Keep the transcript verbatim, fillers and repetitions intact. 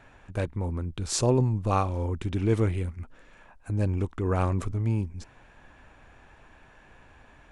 at that moment a solemn vow to deliver him, and then looked around for the means.